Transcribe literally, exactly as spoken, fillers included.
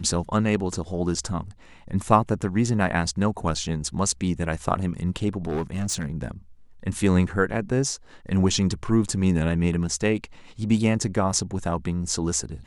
himself unable to hold his tongue, and thought that the reason I asked no questions must be that I thought him incapable of answering them. And feeling hurt at this, and wishing to prove to me that I made a mistake, he began to gossip without being solicited.